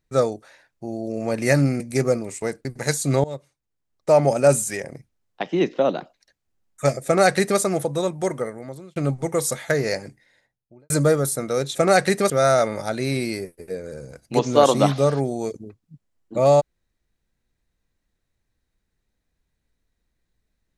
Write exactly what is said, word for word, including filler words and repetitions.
كده و... ومليان جبن وشويه، بحس ان هو طعمه ألذ يعني. اكيد فعلا. ف... فانا اكلتي مثلا المفضله البرجر، وما اظنش ان البرجر صحيه يعني، ولازم بقى يبقى السندوتش. فانا اكلتي مثلا بقى عليه آه، جبنه مستردة. شيدر و اه